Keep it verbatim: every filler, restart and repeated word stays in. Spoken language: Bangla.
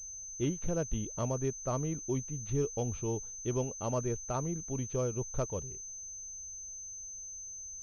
এই খেলাটি আমাদের তামিল ঐতিহ্যের অংশ এবং আমাদের তামিল পরিচয় রক্ষা করে।